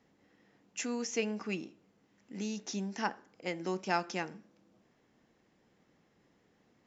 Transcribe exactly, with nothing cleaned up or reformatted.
Choo Seng Quee Lee Kin Tat and Low Thia Khiang